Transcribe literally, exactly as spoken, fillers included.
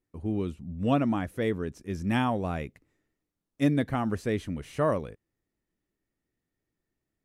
who was one of my favorites, is now like in the conversation with Charlotte.